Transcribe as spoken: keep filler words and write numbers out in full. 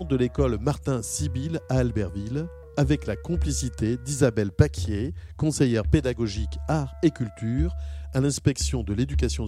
de l'école Martin-Sibylle à Albertville, avec la complicité d'Isabelle Paquier, conseillère pédagogique art et culture à l'inspection de l'éducation